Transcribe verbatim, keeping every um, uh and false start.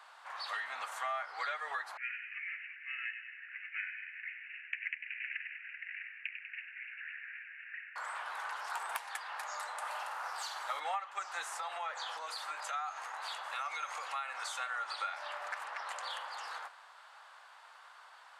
or even the front, whatever works. Now we want to put this somewhat close to the top, and I'm going to put mine in the center of the back.